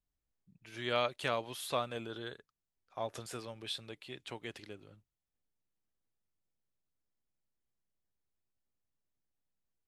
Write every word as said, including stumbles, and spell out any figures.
Rüya, kabus sahneleri altıncı sezon başındaki çok etkiledi beni.